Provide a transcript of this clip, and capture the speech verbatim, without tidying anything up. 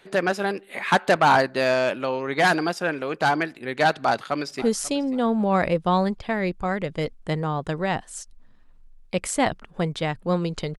who seemed no more a voluntary part of it than all the rest, except when Jack Wilmington